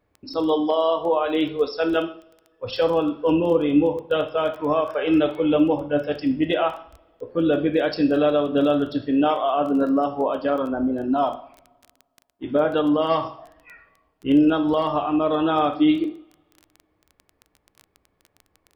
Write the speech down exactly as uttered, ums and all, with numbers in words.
صلى الله عليه وسلم وشر الأمور محدثاتها فإن كل محدثة بدعة وكل بدعة ضلالة وضلالة في النار أعاذنا الله وأجارنا من النار. عباد الله، إن الله أمرنا في